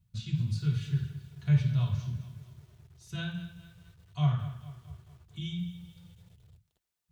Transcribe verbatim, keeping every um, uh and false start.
系统测试开始倒数，三、二、一。